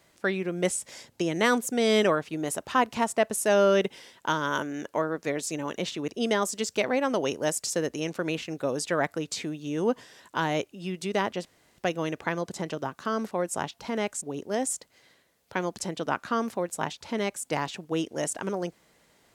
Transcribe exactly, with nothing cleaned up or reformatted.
for you to miss the announcement, or if you miss a podcast episode, um, or if there's, you know, an issue with email. So just get right on the wait list so that the information goes directly to you. Uh, you do that just by going to primalpotential.com forward slash 10x waitlist, primalpotential.com forward slash 10x dash waitlist. I'm going to link